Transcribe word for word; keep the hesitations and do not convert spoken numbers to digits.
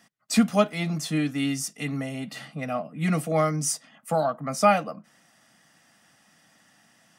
to put into these inmate, you know, uniforms for Arkham Asylum.